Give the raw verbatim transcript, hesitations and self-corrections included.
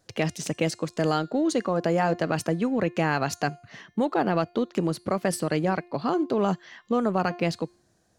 Podcastissa keskustellaan kuusikoita jäytävästä juurikäävästä. Mukana ovat tutkimusprofessori Jarkko Hantula, Luonnonvarakeskuksen